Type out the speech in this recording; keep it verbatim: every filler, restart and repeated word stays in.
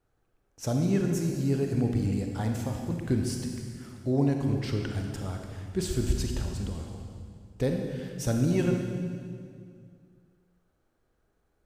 Sanieren Sie Ihre Immobilie einfach und günstig, ohne Grundschuldeintrag bis fünfzigtausend Euro. Denn Sanieren